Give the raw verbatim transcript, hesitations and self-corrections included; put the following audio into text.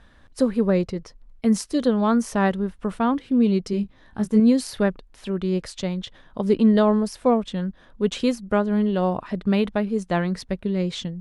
So he waited, and stood on one side with profound humility as the news swept through the exchange of the enormous fortune which his brother-in-law had made by his daring speculation.